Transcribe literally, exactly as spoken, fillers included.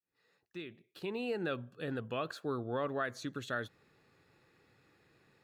Dude, Kenny and the and the Bucks were worldwide superstars.